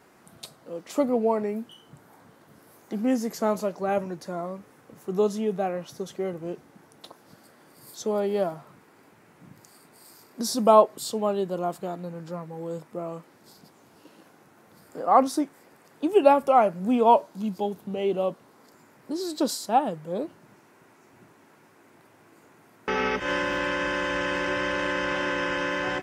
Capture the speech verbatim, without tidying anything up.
Uh, trigger warning. The music sounds like Lavender Town, for those of you that are still scared of it. So, uh, yeah. This is about somebody that I've gotten in a drama with, bro. And honestly, even after I, we all, we both made up, this is just sad, man.